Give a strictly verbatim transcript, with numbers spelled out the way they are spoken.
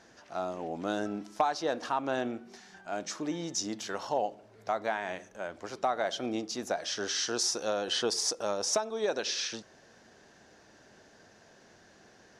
呃，我们发现他们呃出了一级之后，大概呃不是大概，圣经记载是十四呃是呃三个月的时。